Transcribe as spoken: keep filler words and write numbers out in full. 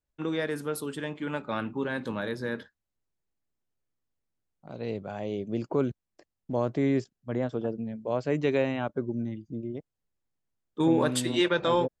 लोग यार इस बार सोच रहे हैं क्यों ना कानपुर आए तुम्हारे शहर। अरे भाई बिल्कुल। बहुत ही बढ़िया सोचा तुमने, बहुत सारी जगह है यहाँ पे घूमने के लिए। तो अच्छा तुम ये बताओ, अगर